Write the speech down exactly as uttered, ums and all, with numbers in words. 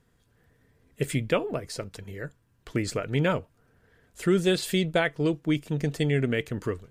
If you don't like something here, please let me know. Through this feedback loop, we can continue to make improvements.